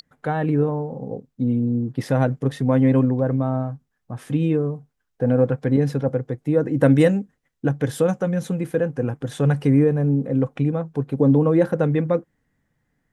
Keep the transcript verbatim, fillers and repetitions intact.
cálido y quizás al próximo año ir a un lugar más, más frío, tener otra experiencia, otra perspectiva. Y también las personas también son diferentes, las personas que viven en, en los climas, porque cuando uno viaja también va